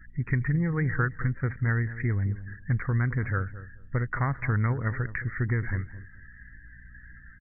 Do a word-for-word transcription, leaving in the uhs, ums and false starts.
He continually hurt Princess Mary's feelings and tormented her, but it cost her no effort to forgive him.